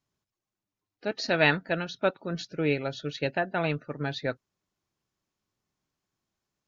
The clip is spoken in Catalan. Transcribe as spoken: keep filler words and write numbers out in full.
Tots sabem que no es pot construir la societat de la informació.